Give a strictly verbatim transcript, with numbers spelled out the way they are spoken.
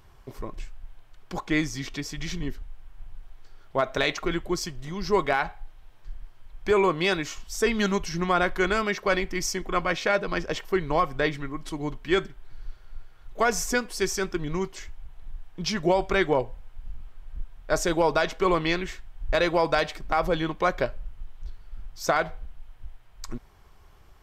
confrontos. Porque existe esse desnível. O Atlético ele conseguiu jogar pelo menos cem minutos no Maracanã, mais quarenta e cinco na Baixada, mas acho que foi nove, dez minutos o gol do Pedro. Quase cento e sessenta minutos de igual para igual. Essa igualdade, pelo menos, era a igualdade que estava ali no placar. Sabe?